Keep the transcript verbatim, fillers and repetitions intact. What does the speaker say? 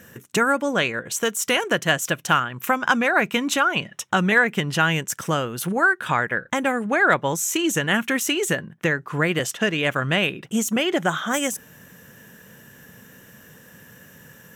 Durable layers that stand the test of time from American Giant. American Giant's clothes work harder and are wearable season after season. Their greatest hoodie ever made is made of the highest